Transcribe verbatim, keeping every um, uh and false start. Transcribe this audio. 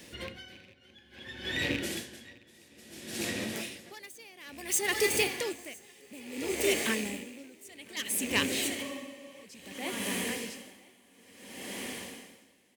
Buonasera, buonasera a tutti e a tutte. Benvenuti alla Rivoluzione Classica.